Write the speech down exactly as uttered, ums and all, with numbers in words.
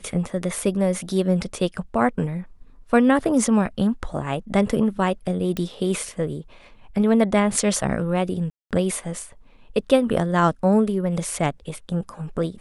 into the signals given to take a partner, for nothing is more impolite than to invite a lady hastily, and when the dancers are already in places, it can be allowed only when the set is incomplete.